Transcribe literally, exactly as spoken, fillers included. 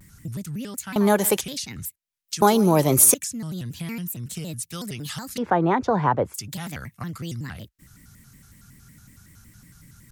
with real-time notifications. Join more than six million parents and kids building healthy financial habits together on Greenlight.